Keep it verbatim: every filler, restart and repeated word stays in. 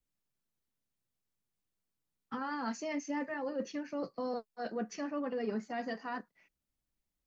啊，《仙剑奇侠传》我有听说，呃，我听说过这个游戏，而且它